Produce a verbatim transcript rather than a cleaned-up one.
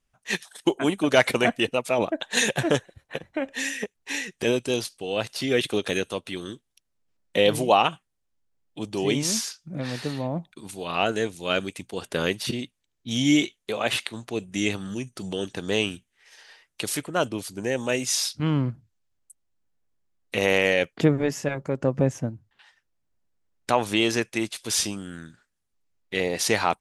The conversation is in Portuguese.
O único lugar que eu não entendo é pra lá. Teletransporte, eu acho que colocaria top um. É Sim, voar, o sim, dois. é muito bom. Voar, né? Voar é muito importante. E eu acho que um poder muito bom também, que eu fico na dúvida, né? Mas Hum, é, deixa eu ver se é o que eu tô pensando. talvez é ter, tipo assim, é, ser rápido.